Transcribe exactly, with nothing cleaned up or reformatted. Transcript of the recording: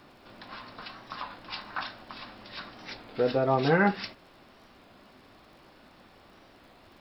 Spread that on there.